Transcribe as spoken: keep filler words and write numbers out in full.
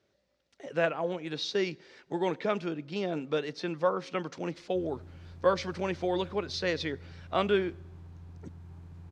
that I want you to see. We're going to come to it again, but it's in verse number twenty-four. Verse number twenty-four, look what it says here. Unto